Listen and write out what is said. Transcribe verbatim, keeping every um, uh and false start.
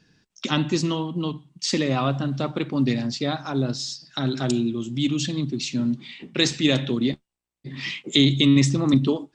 antes no, no se le daba tanta preponderancia a, las, a, a los virus en infección respiratoria. Eh, en este momento